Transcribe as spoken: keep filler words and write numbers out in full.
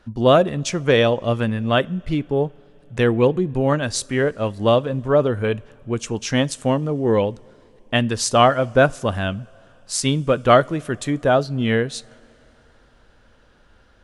blood and travail of an enlightened people, there will be born a spirit of love and brotherhood which will transform the world, and the star of Bethlehem, seen but darkly for two thousand years,